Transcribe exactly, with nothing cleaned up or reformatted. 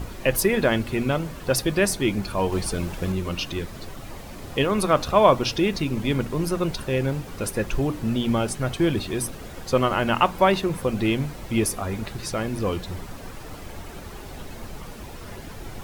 Erzähl deinen Kindern, dass wir deswegen traurig sind, wenn jemand stirbt. In unserer Trauer bestätigen wir mit unseren Tränen, dass der Tod niemals natürlich ist, sondern eine Abweichung von dem, wie es eigentlich sein sollte.